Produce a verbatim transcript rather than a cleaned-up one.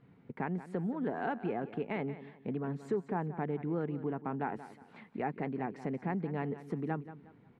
kan semula P L K N yang dimansuhkan pada dua ribu lapan belas. Ia akan dilaksanakan dengan sembilan